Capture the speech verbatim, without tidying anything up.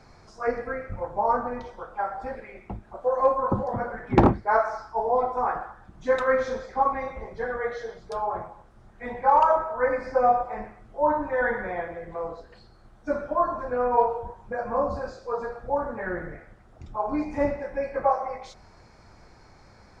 slavery or bondage or captivity for over four hundred years. That's a long time. Generations coming and generations going. And God raised up an ordinary man named Moses. It's important to know that Moses was an ordinary man. Uh, we tend to think about the